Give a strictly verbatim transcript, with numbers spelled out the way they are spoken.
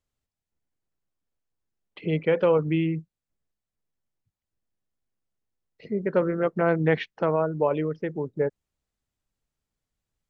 ठीक है, तो अभी ठीक है, तो अभी मैं अपना नेक्स्ट सवाल बॉलीवुड से ही पूछ लेता